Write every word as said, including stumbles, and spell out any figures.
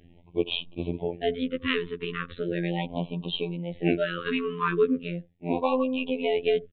which is important. And the parents have been absolutely relentless in pursuing this as well. I mean, why wouldn't you? Why wouldn't you give your, your